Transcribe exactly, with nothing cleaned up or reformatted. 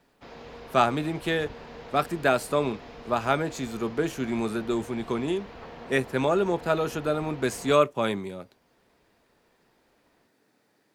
فهمیدیم که وقتی دستامون و همه چیز رو بشوریم و ضد عفونی کنیم احتمال مبتلا شدنمون بسیار پایین میاد.